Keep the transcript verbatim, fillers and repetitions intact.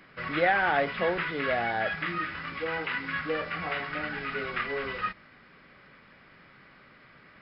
Yeah, I told you that. You don't get how many there were.